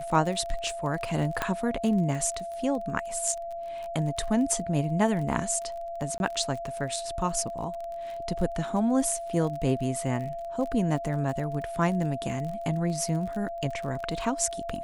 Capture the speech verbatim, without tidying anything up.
father's pitchfork had uncovered a nest of field mice, and the twins had made another nest, as much like the first as possible, to put the homeless field babies in, hoping that their mother would find them again and resume her interrupted housekeeping.